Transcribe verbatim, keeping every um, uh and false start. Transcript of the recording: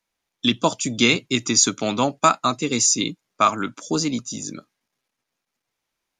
Les Portugais étaient cependant pas intéressés par le prosélytisme.